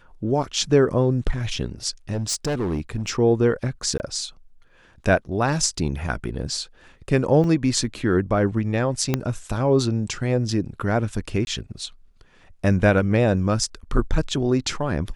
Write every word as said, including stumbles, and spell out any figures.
watch their own passions, and steadily control their excess. That lasting happiness can only be secured by renouncing a thousand transient gratifications, and that a man must perpetually triumph